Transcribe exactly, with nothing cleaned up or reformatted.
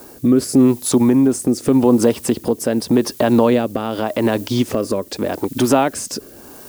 müssen zu mindestens fünfundsechzig Prozent mit erneuerbarer Energie versorgt werden. Du sagst,